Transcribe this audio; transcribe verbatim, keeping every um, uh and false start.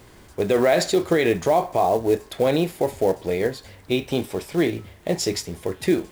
With the rest, you'll create a drop pile with twenty for four players, eighteen for three, and sixteen for two.